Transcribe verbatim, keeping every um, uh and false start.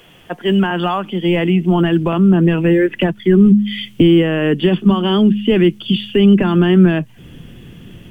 Catherine Major qui réalise mon album, ma merveilleuse Catherine. Et euh, Jeff Morin aussi, avec qui je signe quand même... Euh,